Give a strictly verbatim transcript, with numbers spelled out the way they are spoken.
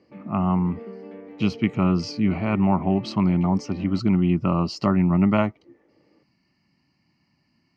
um, just because you had more hopes when they announced that he was going to be the starting running back.